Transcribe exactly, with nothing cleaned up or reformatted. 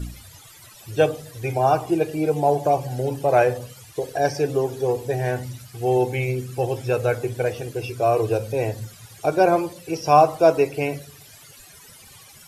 जब दिमाग की लकीर माउथ ऑफ मून पर आए तो ऐसे लोग जो होते हैं वो भी बहुत ज़्यादा डिप्रेशन का शिकार हो जाते हैं। अगर हम इस हाथ का देखें